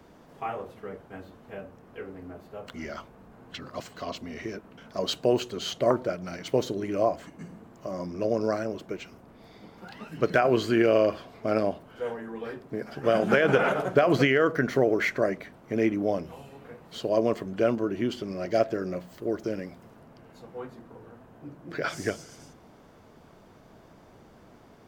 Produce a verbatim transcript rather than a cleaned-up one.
pilot strike mess, had everything messed up. Yeah, sure enough, cost me a hit. I was supposed to start that night, supposed to lead off. Um, Nolan Ryan was pitching. But that was the, uh, I know. Is that why you were late? Yeah, well, they had the, that was the air controller strike in eighty-one. Oh, okay. So I went from Denver to Houston, and I got there in the fourth inning. It's a Boise program. Yeah, yeah.